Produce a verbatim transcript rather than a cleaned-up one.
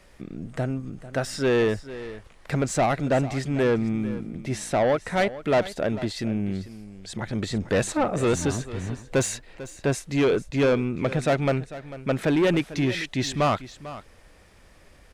Dann, das äh, kann man sagen, dann diesen, ähm, die Sauerkeit bleibt ein bisschen, es macht ein bisschen besser. Also das ist, das, das, die, die, man kann sagen, man, man verliert nicht die, die Geschmack.